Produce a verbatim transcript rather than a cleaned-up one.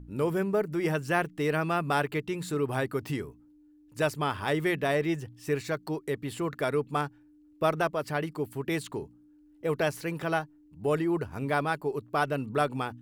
नोभेम्बर दुई हजार तेह्रमा मार्केटिङ सुरु भएको थियो, जसमा हाइवे डायरिज शीर्षकको एपिसोडका रूपमा पर्दा पछाडिको फुटेजको एउटा शृङ्खला बलिउड हङ्गामाको उत्पादन ब्लगमा